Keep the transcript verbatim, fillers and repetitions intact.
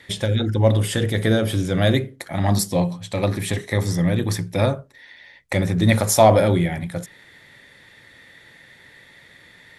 اشتغلت برضه في شركه كده في الزمالك، انا مهندس طاقه، اشتغلت في شركه كده في الزمالك وسبتها. كانت الدنيا كانت صعبه قوي يعني، كانت